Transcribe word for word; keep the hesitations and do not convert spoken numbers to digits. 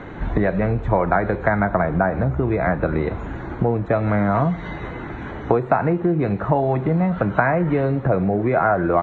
bây giờ đang trổ đáy từ can cái này đáy nó cứ việc ai tự liệt môn chân mà nó phối sản ấy cứ dừng khô chứ nè phần tái dương thở mù vi ai loạn